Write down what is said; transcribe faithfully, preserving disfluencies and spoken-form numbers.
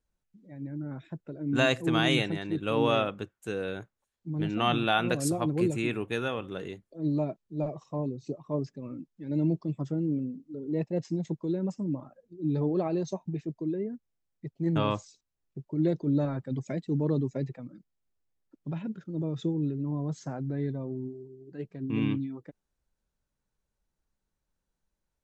يعني انا حتى الان لا، من اول يوم اجتماعيا دخلت يعني فيه اللي هو الكليه. بت ما من انا النوع اللي فاهمك، عندك اه لا انا صحاب بقول لك، كتير وكده ولا ايه؟ لا لا خالص، لا خالص كمان. يعني انا ممكن حرفيا من ليا ثلاث سنين في الكليه مثلا، مع اللي بقول عليه صاحبي في الكليه اتنين اه. بس، في الكليه كلها كدفعتي وبره دفعتي كمان. ما بحبش انا بقى شغل ان هو اوسع الدايره وده امم. يكلمني وكده.